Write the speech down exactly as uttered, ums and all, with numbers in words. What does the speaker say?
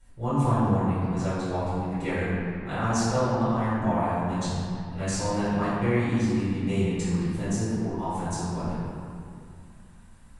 One fine morning, as I was walking in the garret, my eyes fell on the iron bar I have mentioned, and I saw that it might very easily be made into a defensive or offensive weapon.